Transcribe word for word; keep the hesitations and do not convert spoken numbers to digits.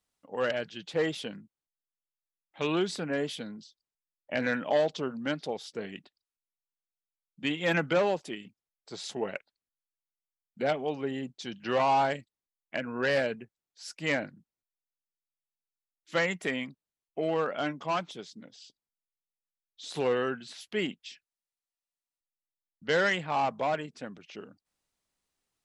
or agitation, hallucinations, and an altered mental state. The inability to sweat. That will lead to dry and red skin. Fainting or unconsciousness. Slurred speech. Very high body temperature.